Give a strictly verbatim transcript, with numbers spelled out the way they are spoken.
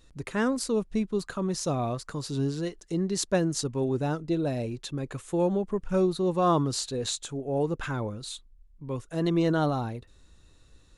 The Council of People's Commissars considers it indispensable without delay to make a formal proposal of armistice to all the powers, both enemy and allied.